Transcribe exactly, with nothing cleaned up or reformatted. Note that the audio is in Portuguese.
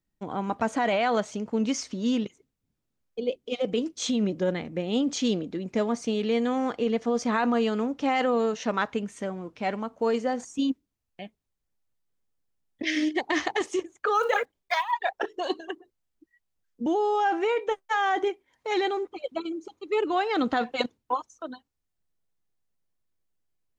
uma passarela, assim, com desfiles. Ele, ele é bem tímido, né? Bem tímido. Então, assim, ele não. Ele falou assim: ah, mãe, eu não quero chamar atenção, eu quero uma coisa assim. Né? Se esconde. Boa, verdade. Ele não tem, daí não precisa ter vergonha, não tá vendo poço, né?